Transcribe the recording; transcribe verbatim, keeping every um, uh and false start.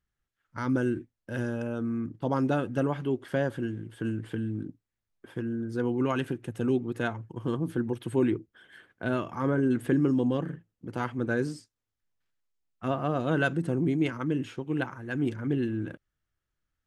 عمل آم، طبعا ده ده لوحده كفايه في ال في ال في ال في ال زي ما بيقولوا عليه في الكتالوج بتاعه في البورتفوليو. آه، عمل فيلم الممر بتاع احمد عز. اه اه اه لا بيتر ميمي عامل شغل عالمي، عامل